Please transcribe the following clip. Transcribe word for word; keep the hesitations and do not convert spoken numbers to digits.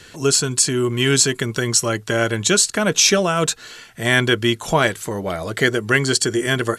listen to music and things like that, and just kind of chill out and uh, be quiet for a while. Okay, that brings us to the end of our